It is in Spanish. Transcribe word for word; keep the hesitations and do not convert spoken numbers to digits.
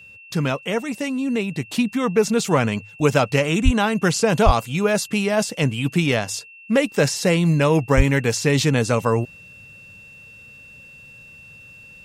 to mail everything you need to keep your business running with up to eighty-nine percent off U S P S and U P S. Make the same no-brainer decision as over